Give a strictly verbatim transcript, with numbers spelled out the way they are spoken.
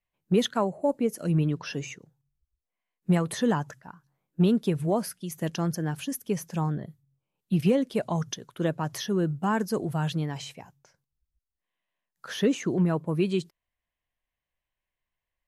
mieszkał chłopiec o imieniu Krzysiu. Miał trzy latka, miękkie włoski sterczące na wszystkie strony i wielkie oczy, które patrzyły bardzo uważnie na świat. Krzysiu umiał powiedzieć